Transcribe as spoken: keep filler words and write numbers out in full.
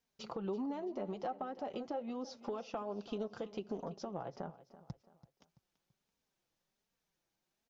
Kolumnen der Mitarbeiter, Interviews, Vorschauen, Kinokritiken und so weiter.